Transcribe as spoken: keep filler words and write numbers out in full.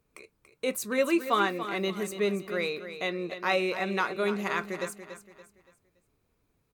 It's really, it's really fun, fun, and it has and been, it has great, been great, and, and I am not going to, after this...